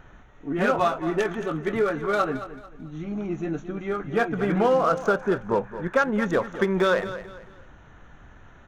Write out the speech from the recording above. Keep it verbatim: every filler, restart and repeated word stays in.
We have uh, we have this on video as well, and Genie is in the studio. You have to be more assertive, bro. You can't use your finger and